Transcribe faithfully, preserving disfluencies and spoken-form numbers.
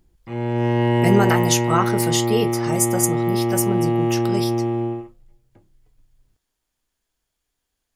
Wenn man eine Sprache versteht, heißt das noch nicht, dass man sie gut spricht.